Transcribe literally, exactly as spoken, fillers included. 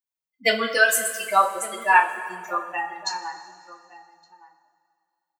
De multe ori se stricau peste gard dintr-o gradă în cealaltă.